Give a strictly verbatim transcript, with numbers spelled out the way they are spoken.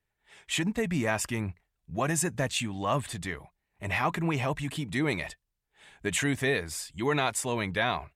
Shouldn't they be asking, what is it that you love to do, and how can we help you keep doing it? The truth is, you are not slowing down.